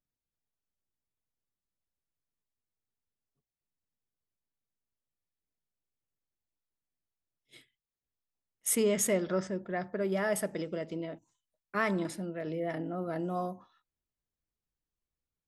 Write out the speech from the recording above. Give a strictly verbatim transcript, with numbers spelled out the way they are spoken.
Sí, es el Russell Crowe, pero ya esa película tiene años en realidad, ¿no? Ganó,